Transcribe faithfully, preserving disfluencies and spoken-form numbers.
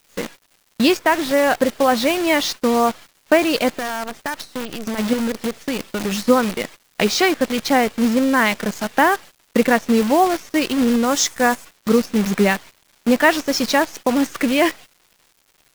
Есть также предположение, что фейри — это восставшие из могил мертвецы, то бишь зомби. А еще их отличает неземная красота, прекрасные волосы и немножко грустный взгляд. Мне кажется, сейчас по Москве